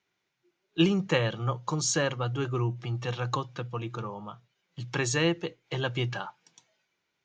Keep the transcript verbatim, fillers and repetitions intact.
L'interno conserva due gruppi in terracotta policroma: il Presepe e la Pietà.